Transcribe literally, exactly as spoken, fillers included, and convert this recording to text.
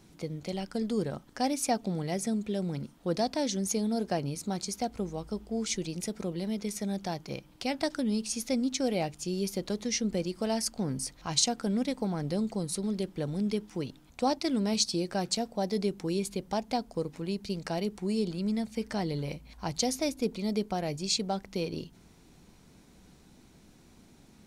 rezistente la căldură, care se acumulează în plămâni. Odată ajunse în organism, acestea provoacă cu ușurință probleme de sănătate. Chiar dacă nu există nicio reacție, este totuși un pericol ascuns, așa că nu recomandăm consumul de plămâni de pui. Toată lumea știe că acea coadă de pui este partea corpului prin care puii elimină fecalele. Aceasta este plină de paraziți și bacterii.